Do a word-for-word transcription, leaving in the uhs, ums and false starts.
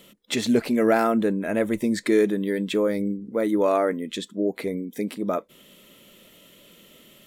just looking around and, and everything's good and you're enjoying where you are and you're just walking, thinking about